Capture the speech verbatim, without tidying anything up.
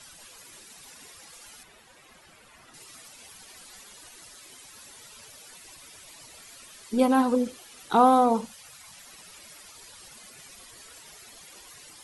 يا لهوي. اه.